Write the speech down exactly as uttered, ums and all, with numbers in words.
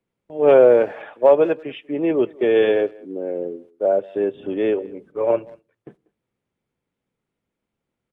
قابل پیش بینی بود که بحث سوریه اومیکرون